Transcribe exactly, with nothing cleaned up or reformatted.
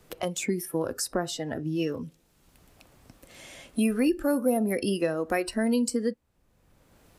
and truthful expression of you. You reprogram your ego by turning to the